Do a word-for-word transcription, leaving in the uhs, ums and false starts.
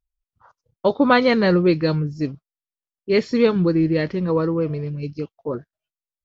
Okumanya Nalubega muzibu, yeesibye mu buliri ate nga waliwo emirimu egy'ekkola.